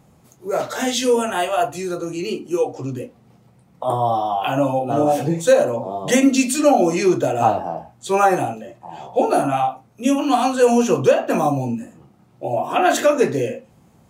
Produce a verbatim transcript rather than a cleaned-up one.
うわ返しようがないわって言った時によう来るで。ああのもうそうやろ現実論を言うたら備えなんねん。ほんならな日本の安全保障どうやって守んねん。話しかけて